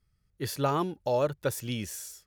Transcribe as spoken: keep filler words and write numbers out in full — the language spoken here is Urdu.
اسلام اور تثلیث